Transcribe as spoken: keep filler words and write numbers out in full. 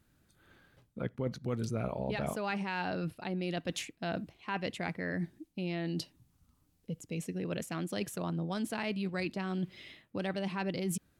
Like what, what is that all yeah, about? Yeah. So I have, I made up a, tr- a habit tracker, and it's basically what it sounds like. So on the one side, you write down whatever the habit is.